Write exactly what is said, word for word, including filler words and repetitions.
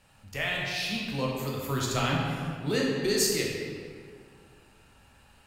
Dad Chic look for the first time. Limp Bizkit.